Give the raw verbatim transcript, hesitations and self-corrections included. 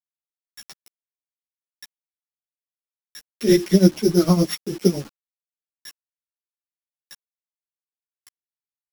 Take her to the hospital.